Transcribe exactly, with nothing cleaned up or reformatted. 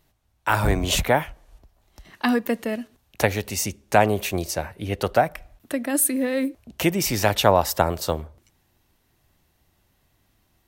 Ahoj, Miška. Ahoj, Peter. Takže ty si tanečnica, je to tak? Tak asi, hej. Kedy si začala s tancom?